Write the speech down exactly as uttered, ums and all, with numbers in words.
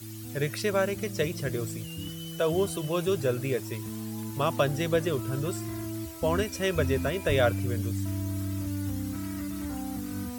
रिक्शे वारे खे चई छॾियोसीं त उहो सुबुह जो जल्दी अचे। मां पंजे बजे उठंदुसि, पौणे छहें बजे ताईं तयारु थी वेंदुसि।